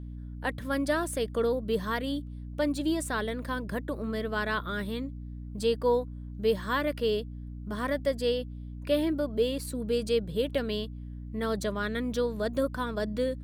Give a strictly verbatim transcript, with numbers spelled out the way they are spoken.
अठवंजाहु सैकिड़ो बिहारी पंजवीह सालनि खां घटि उमिरि वारा आहिनि जेको बिहार खे भारत जे कंहिं बि ॿिए सूबे जे भेट में नौजुवाननि जो वधि खां वधि